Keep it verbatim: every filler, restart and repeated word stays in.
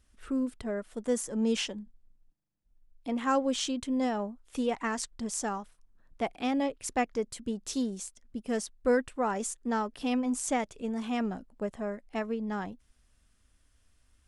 proved her for this omission. And how was she to know, Thea asked herself, that Anna expected to be teased because Bert Rice now came and sat in the hammock with her every night?